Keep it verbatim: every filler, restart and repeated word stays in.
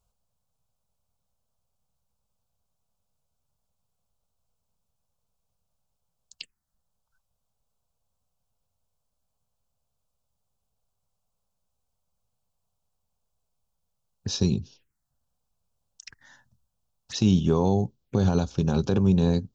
Sí, sí, yo pues a la final terminé